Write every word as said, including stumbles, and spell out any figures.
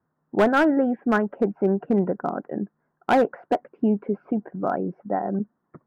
When I leave my kids in kindergarten, I expect you to supervise them.